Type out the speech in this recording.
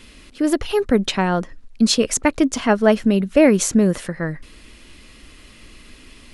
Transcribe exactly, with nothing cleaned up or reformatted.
He was a pampered child, and she expected to have life made very smooth for her.